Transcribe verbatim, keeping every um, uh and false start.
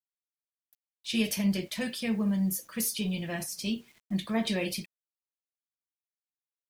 She attended Tokyo Women's Christian University and graduated